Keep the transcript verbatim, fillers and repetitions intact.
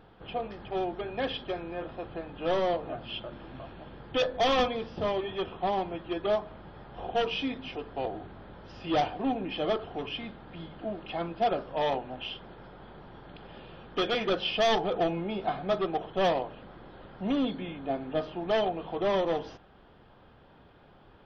چون توبه نشکن نرخ فنجانش، به آنی سایه خام گدا خورشید شد با او. سیه رو می شود خورشید بی او کمتر از آنش. به غیر از شاه امی احمد مختار، می بینم رسولان خدا را